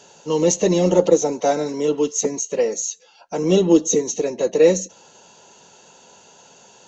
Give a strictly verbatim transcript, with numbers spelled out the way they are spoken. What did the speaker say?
només tenia un representant en mil vuit-cents tres. En mil vuit-cents trenta-tres